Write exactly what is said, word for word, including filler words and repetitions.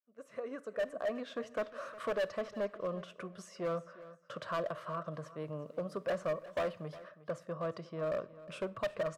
Du bist ja hier so ganz eingeschüchtert vor der Technik und du bist hier total erfahren. Deswegen umso besser freue ich mich, dass wir heute hier einen schönen Podcast